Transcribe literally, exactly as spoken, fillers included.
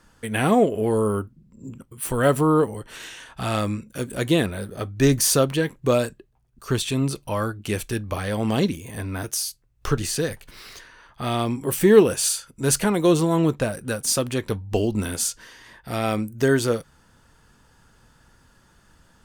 right now or forever, or um, again, a, a big subject, but Christians are gifted by Almighty, and that's pretty sick. Um, or fearless. This kind of goes along with that, that subject of boldness. Um, there's a